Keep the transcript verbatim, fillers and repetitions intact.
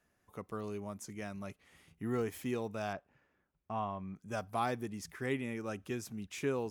woke up early once again. Like you really feel that um, that vibe that he's creating. It like gives me chills.